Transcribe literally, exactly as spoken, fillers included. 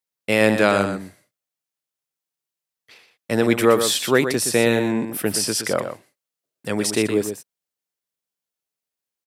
And um, and then we drove straight to San Francisco, and we stayed with